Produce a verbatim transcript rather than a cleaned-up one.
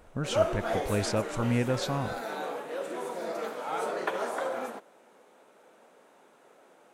Mercer picked the place up for Miedasal.